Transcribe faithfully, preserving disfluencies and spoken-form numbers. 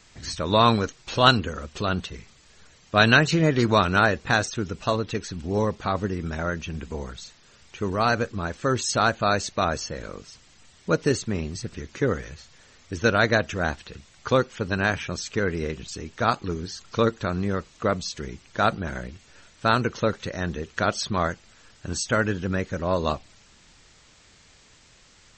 along with plunder aplenty. By nineteen eighty-one, I had passed through the politics of war, poverty, marriage, and divorce to arrive at my first sci-fi spy sales. What this means, if you're curious, is that I got drafted, clerked for the National Security Agency, got loose, clerked on New York Grub Street, got married, found a clerk to end it, got smart, and started to make it all up.